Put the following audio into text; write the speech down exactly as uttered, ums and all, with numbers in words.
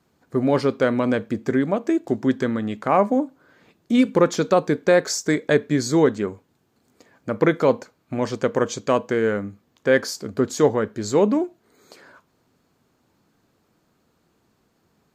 Ви можете мене підтримати, купити мені каву і прочитати тексти епізодів. Наприклад, можете прочитати текст до цього епізоду,